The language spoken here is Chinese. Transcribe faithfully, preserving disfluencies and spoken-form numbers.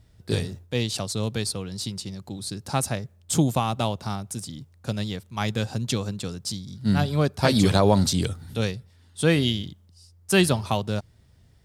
对，被小时候被熟人性侵的故事，他才触发到他自己可能也埋得很久很久的记忆。嗯、那因为他以为他忘记了，对，所以这一种好的